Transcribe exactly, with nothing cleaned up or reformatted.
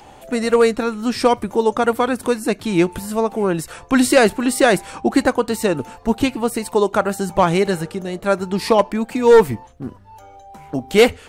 Prenderam a entrada do shopping, colocaram várias coisas aqui. Eu preciso falar com eles. Policiais, policiais, o que tá acontecendo? Por que que vocês colocaram essas barreiras aqui na entrada do shopping? O que houve? Hum. O quê?